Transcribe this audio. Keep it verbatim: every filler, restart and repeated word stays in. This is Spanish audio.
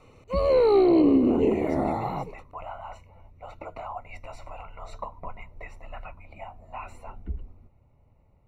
Las temporadas, los protagonistas fueron los componentes de la familia Lassa.